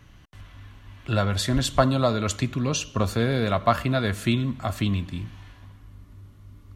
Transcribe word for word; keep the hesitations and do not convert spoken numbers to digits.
La versión española de los títulos procede de la página de Film Affinity.